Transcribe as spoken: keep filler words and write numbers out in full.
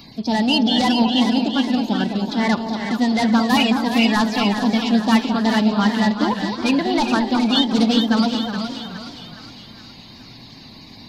చలని డిఆర్ఓకి వినతి పత్రం సమర్పించారు. ఈ సందర్భంగా ఎస్ఎఫ్ఐ రాష్ట్ర ఉపాధ్యక్షుడు తాటికొండ రవి మాట్లాడుతూ రెండు వేల పంతొమ్మిది ఇరవై సంవత్సరం